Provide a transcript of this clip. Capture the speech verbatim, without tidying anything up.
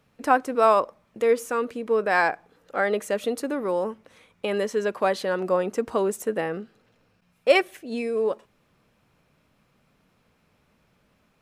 talked about there's some people that are an exception to the rule, and this is a question I'm going to pose to them. If you